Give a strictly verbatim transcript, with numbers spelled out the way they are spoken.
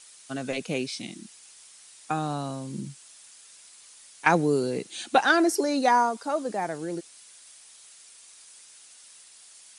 on a vacation. Um, I would. But honestly, y'all, COVID got a really